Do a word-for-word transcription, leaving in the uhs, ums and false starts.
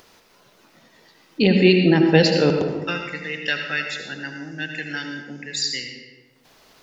Ihr Weg nach Westeuropa gerät dabei zu einer monatelangen Odyssee.